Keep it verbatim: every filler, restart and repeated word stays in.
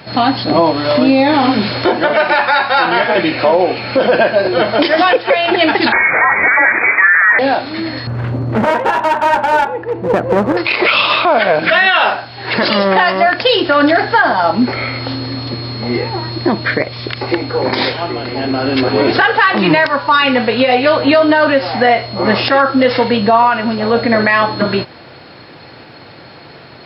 Constant. Oh, really? Yeah. You're going to be cold. You're not training him to... Yeah. Is that Booger? Yeah. She's cutting her teeth on your thumb. Yeah. Oh, precious. Sometimes you never find them, but yeah, you'll you'll notice that the sharpness will be gone, and when you look in her mouth, there'll be...